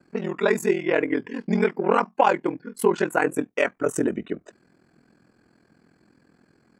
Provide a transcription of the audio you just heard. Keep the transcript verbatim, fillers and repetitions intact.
Utilise ചെയ്യുകയാണെങ്കിൽ നിങ്ങൾക്ക് ഉറപ്പായിട്ടും സോഷ്യൽ സയൻസിൽ എ പ്ലസ് ലഭിക്കും.